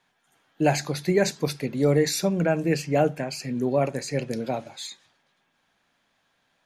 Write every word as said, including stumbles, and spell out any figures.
Las costillas posteriores son grandes y altas en lugar de ser delgadas.